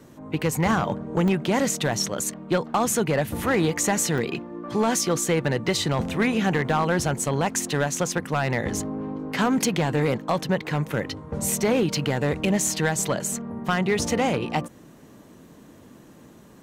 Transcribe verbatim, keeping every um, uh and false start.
Because now, when you get a Stressless, you'll also get a free accessory. Plus, you'll save an additional three hundred dollars on select Stressless recliners. Come together in ultimate comfort. Stay together in a Stressless. Find yours today at